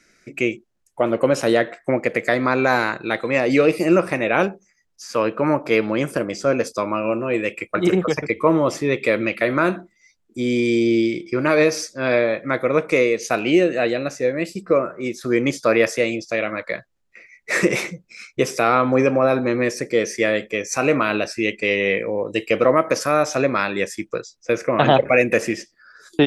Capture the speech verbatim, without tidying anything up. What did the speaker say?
que cuando comes allá como que te cae mal la, la comida. Yo en lo general soy como que muy enfermizo del estómago, ¿no? Y de que cualquier cosa que como, sí, de que me cae mal. Y, y una vez eh, me acuerdo que salí allá en la Ciudad de México y subí una historia así a Instagram acá. Y estaba muy de moda el meme ese que decía de que sale mal, así de que, o de que broma pesada sale mal y así pues, ¿sabes? Como entre Ajá, paréntesis. sí.